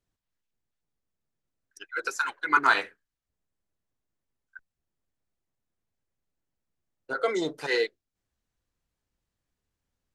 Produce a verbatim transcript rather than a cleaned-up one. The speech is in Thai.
ก็จะสนุกขึ้นมาหน่อยแล้วก็มีเพลง